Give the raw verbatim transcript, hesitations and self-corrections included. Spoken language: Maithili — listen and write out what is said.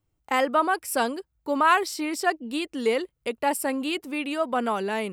एल्बमक सङ्ग कुमार शीर्षक गीत लेल एकटा सङ्गीत वीडियो बनौलनि।